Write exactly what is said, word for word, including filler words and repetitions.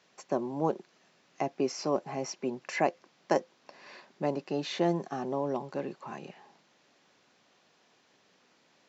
the mood episode has been treated, medications are no longer required.